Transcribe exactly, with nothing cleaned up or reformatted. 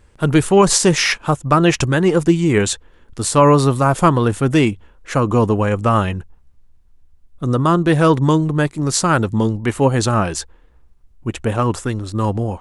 And before Sish hath banished many of the years, the sorrows of thy family for thee shall go the way of thine. And the man beheld Mung making the sign of Mung before his eyes, which beheld things no more.